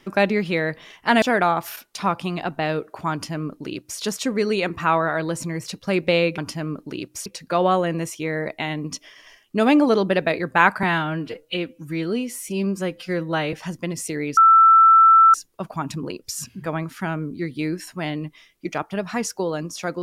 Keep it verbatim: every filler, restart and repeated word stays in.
I'm glad you're here. And I start off talking about quantum leaps, just to really empower our listeners to play big. Quantum leaps, to go all in this year. And knowing a little bit about your background, it really seems like your life has been a series of quantum leaps, going from your youth when you dropped out of high school and struggled